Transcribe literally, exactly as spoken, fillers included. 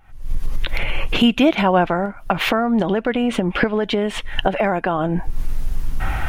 He did, however, affirm the liberties and privileges of Aragon.